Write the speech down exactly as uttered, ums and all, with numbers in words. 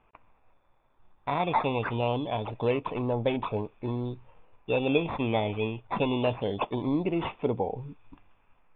Addison was known as a great innovator in revolutionizing training methods in English football.